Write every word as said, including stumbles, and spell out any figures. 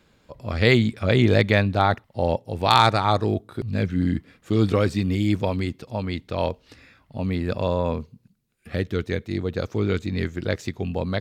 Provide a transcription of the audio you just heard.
A helyi, a helyi legendák, a, a Várárok nevű földrajzi név, amit, amit a, ami a helytörténeti vagy a földrajzi név lexikonban